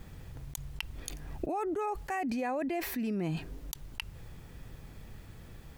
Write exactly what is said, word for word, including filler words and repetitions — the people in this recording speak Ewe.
Woɖo kaɖiawo ɖe fli me.